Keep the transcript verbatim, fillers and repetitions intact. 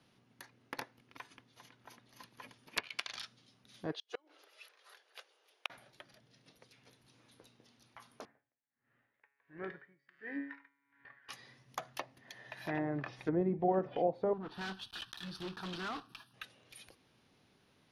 That's two. Another P C B. And the mini board also attached easily comes out.